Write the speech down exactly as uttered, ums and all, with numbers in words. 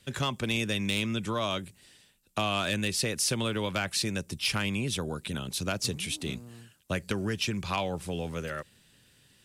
the company, they name the drug, uh, and they say it's similar to a vaccine that the Chinese are working on. So that's interesting. Mm. Like the rich and powerful over there.